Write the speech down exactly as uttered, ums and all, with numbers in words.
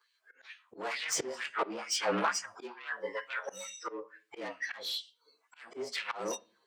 Guayas es la provincia más antigua del departamento de Ancash. Antes llamado